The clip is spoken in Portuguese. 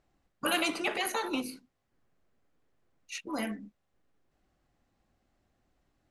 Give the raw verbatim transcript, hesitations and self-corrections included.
Olha, eu nem tinha pensado nisso. Excelente.